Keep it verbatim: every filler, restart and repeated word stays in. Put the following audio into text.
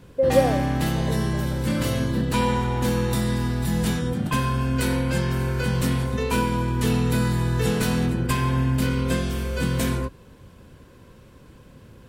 Farewell.